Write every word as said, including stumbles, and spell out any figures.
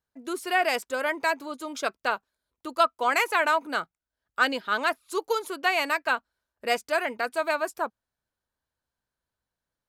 दुसऱ्या रॅस्टोरंटांत वचूंक शकता, तुका कोणेंच आडावंक ना. आनी हांगां चुकून सुद्दा येनाका. रेस्टॉरंटाचो वेवस्थाप